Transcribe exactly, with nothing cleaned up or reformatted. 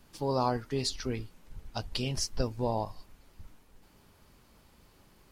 Full artistry, against the wall.